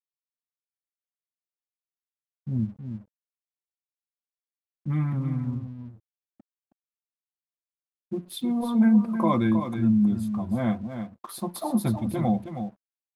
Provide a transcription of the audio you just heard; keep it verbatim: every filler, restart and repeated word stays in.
うんうん。うーん。うちはレンタカーで行くんですかね。草津温泉ってでも